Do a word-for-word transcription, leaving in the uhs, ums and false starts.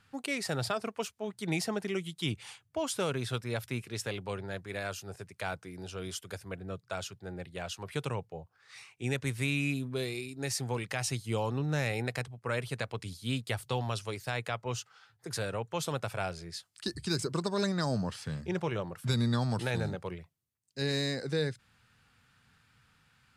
Και είσαι ένας άνθρωπος που κινείσαι με τη λογική. Πώς θεωρείς ότι αυτοί οι κρίσταλοι μπορεί να επηρεάσουν θετικά την ζωή σου, την καθημερινότητά σου, την ενέργειά σου, με ποιο τρόπο? Είναι επειδή είναι συμβολικά σε γιώνουν, είναι κάτι που προέρχεται από τη γη και αυτό μας βοηθάει κάπως? Δεν ξέρω, πώς το μεταφράζεις? Κοίταξε, πρώτα απ' όλα είναι όμορφη. Είναι πολύ όμορφη. Δεν είναι όμορφη? Ναι, ναι, ναι, πολύ. Ε, δε...